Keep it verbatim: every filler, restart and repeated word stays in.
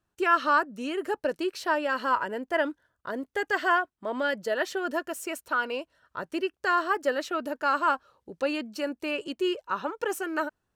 अत्यः दीर्घप्रतीक्षायाः अनन्तरम् अन्ततः मम जलशोधकस्य स्थाने अतिरिक्ताः जलशोधकाः उपयुज्यन्ते इति अहं प्रसन्नः।